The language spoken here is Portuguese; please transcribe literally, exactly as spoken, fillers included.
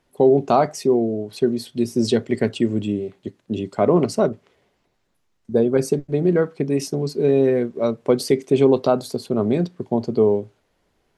com algum táxi ou serviço desses de aplicativo de, de, de carona, sabe? Daí vai ser bem melhor, porque daí senão, é, pode ser que esteja lotado o estacionamento por conta do,